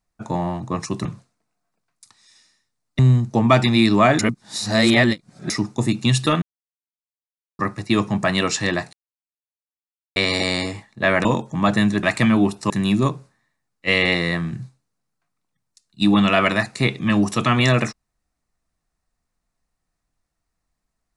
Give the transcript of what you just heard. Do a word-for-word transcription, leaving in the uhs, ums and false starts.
con, con su trono. En combate individual, Sayal versus Kofi Kingston, respectivos compañeros en la eh, la verdad, combate entre las que me gustó tenido. Eh, y bueno, la verdad es que me gustó también el resultado.